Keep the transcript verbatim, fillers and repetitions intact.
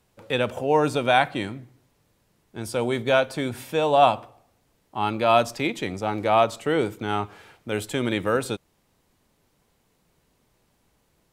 It abhors a vacuum, and so we've got to fill up on God's teachings, on God's truth. Now, there's too many verses.